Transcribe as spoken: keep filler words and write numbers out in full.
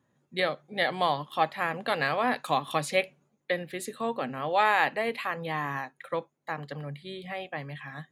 เดี๋ยว เนี่ยหมอขอถามก่อนนะว่า ขอ ขอเช็กเป็น Physical ก่อนเนาะว่า ได้ทานยาครบตามจำนวนที่ให้ไปไหมคะ?